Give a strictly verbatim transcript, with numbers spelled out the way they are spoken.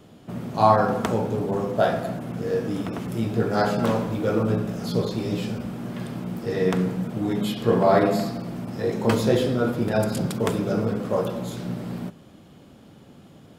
are of the World Bank, uh, the International Development Association, uh, which provides uh, concessional financing for development projects.